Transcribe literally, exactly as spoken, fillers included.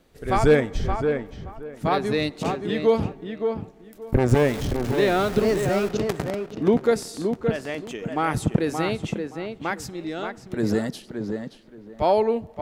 Presente. Presente. Fábio. Presente. Igor. Igor. Presente. Leandro. Presente. Lucas. Lucas. Presente. Márcio. Presente. Presente. Maximiliano. Presente. Presente. Paulo.